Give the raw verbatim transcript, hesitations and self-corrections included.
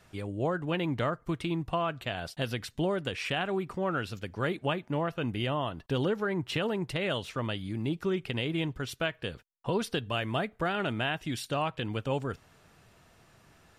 The award-winning Dark Poutine podcast has explored the shadowy corners of the Great White North and beyond, delivering chilling tales from a uniquely Canadian perspective. Hosted by Mike Brown and Matthew Stockton with over